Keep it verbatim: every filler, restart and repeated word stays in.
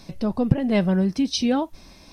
comprendevano il T C O